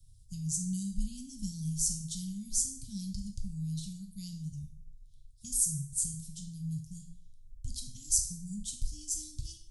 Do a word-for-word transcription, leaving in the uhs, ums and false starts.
There is nobody in the valley so generous and kind to the poor as your grandmother." "Yes'm," said Virginia meekly. "But you'll ask her, won't you please, Auntie?"